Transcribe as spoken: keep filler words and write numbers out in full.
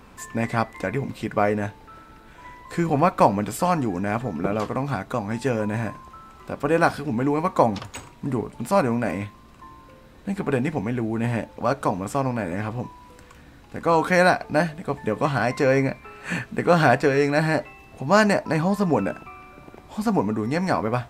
นะครับจากที่ผมคิดไว้นะคือผมว่ากล่องมันจะซ่อนอยู่นะผมแล้วเราก็ต้องหากล่องให้เจอนะฮะแต่ประเด็นหลักคือผมไม่รู้ว่ากล่องมันอยู่มันซ่อนอยู่ตรงไหนนั่นคือประเด็นที่ผมไม่รู้นะฮะว่ากล่องมันซ่อนตรงไหนนะครับผมแต่ก็โอเคแหละนะเดี๋ยวก็เดี๋ยวก็หาเจอเองอะเดี๋ยวก็หาเจอเองนะฮะผมว่าเนี่ยในห้องสมุดอะห้องสมุดมันดูเงียบเหงาไปปะ